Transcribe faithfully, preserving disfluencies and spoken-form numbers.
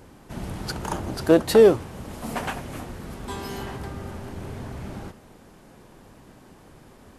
It's good too.